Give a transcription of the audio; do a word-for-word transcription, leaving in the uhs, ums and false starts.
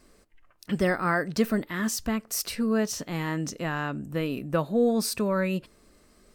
there are different aspects to it, and uh, the the whole story